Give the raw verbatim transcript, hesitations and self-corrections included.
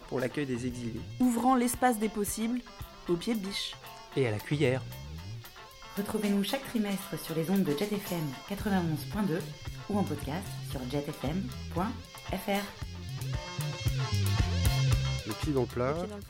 pour l'accueil des exilés. Ouvrant l'espace des possibles au pied de biche. Et à la cuillère. Retrouvez-nous chaque trimestre sur les ondes de Jet F M quatre-vingt-onze point deux ou en podcast sur jet f m point f r. Le pied dans le plat,